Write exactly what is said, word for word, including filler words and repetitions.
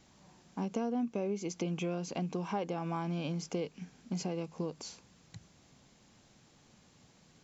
I tell them Paris is dangerous and to hide their money instead inside their clothes